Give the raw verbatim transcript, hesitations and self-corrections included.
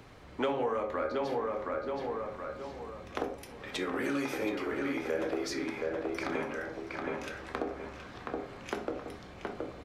No more uprisings. No more uprisings. No more uprisings. No more uprisings. Did you really think it would be that easy, Commander? Commander.